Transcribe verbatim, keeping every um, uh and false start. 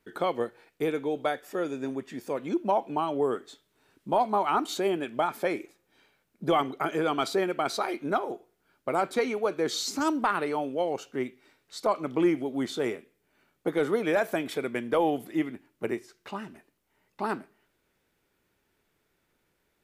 recover, it'll go back further than what you thought. You mark my words. Mark my, I'm saying it by faith. Do I, am I saying it by sight? No. But I tell you what, there's somebody on Wall Street starting to believe what we're saying. Because really, that thing should have been dove even, but it's climbing, climbing.